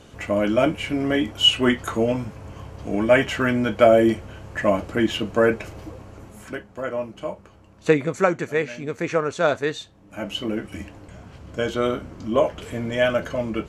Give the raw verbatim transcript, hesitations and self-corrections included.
Try luncheon meat sweet corn, or later in the day try a piece of bread, flick bread on top. So you can float a fish, you can fish on a surface? Absolutely. There's a lot in the anaconda